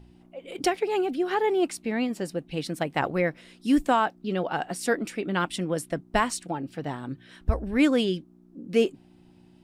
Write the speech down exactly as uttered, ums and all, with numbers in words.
Doctor Yang, have you had any experiences with patients like that where you thought, you know, a, a certain treatment option was the best one for them, but really they